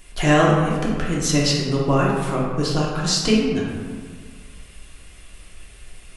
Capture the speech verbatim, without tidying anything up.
Tell if the princess in the white frock was like Christina.